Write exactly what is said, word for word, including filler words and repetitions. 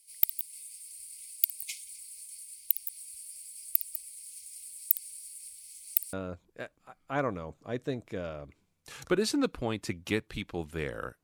Uh, I, I don't know. I think, uh... but isn't the point to get people there